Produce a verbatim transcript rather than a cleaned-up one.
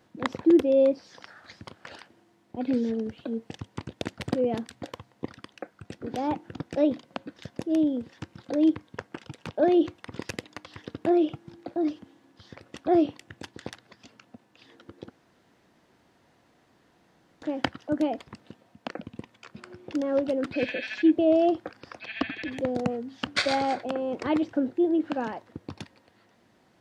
Let's do this. I didn't know there was sheep. So yeah. Do that. Oi. Yay. Oi. Oi. Oi. Oi. Oi. Okay. Okay. Now we're gonna place a sheepy. The that and I just completely forgot.